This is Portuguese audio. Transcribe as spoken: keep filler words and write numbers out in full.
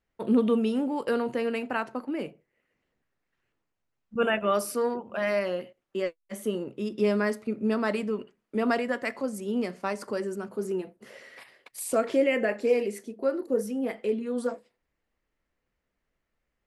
No domingo eu não tenho nem prato pra comer. O negócio é, e é assim, e, e é mais porque meu marido, meu marido até cozinha, faz coisas na cozinha. Só que ele é daqueles que quando cozinha, ele usa